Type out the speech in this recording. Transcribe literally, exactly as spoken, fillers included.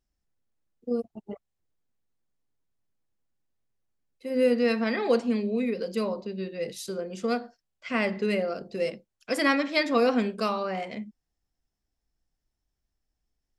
对对对对，反正我挺无语的，就对对对，是的，你说得太对了，对，而且他们片酬又很高，哎，